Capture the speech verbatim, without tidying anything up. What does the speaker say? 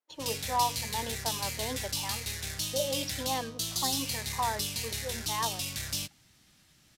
to withdraw some money from her bank account, the A T M claimed her card was invalid.